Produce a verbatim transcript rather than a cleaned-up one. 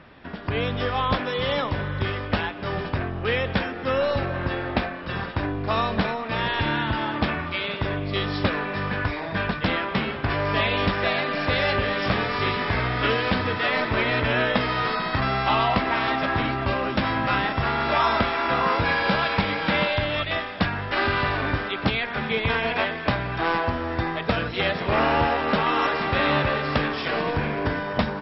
When you're on the empty, got nowhere to go, come on out and get your show. There'll be saints and sinners who see losers and winners, all kinds of people you might want to know. But you get it, you can't forget it, because yes, one